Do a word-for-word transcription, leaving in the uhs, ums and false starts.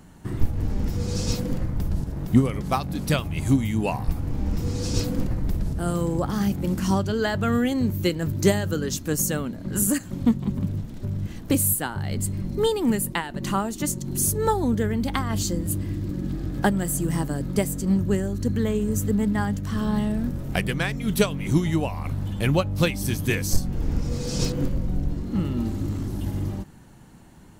You are about to tell me who you are. Oh, I've been called a labyrinthine of devilish personas. Besides, meaningless avatars just smolder into ashes. Unless you have a destined will to blaze the midnight pyre. I demand you tell me who you are, and what place is this?